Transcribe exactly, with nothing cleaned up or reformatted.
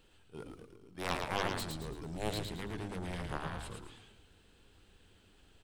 uh, the arts and the, the music and everything that we have to offer.